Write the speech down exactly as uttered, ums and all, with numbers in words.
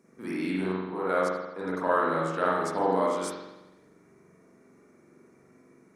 Even when I was in the car and I was driving us home, I was just